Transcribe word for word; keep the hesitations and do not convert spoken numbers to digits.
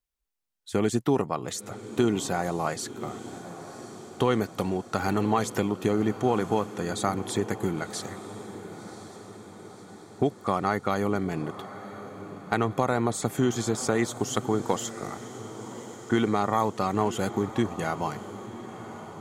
Se olisi turvallista, tylsää ja laiskaa. Toimettomuutta hän on maistellut jo yli puoli vuotta ja saanut siitä kylläkseen. Hukkaan aika ei ole mennyt. Hän on paremmassa fyysisessä iskussa kuin koskaan. Kylmää rautaa nousee kuin tyhjää vain.